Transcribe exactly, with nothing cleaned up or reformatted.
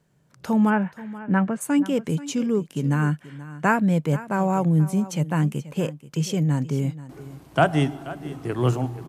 통말 남바 상계배 줄루기나 다메베 따와 운진 제단게 태 디신난데 다디 데로종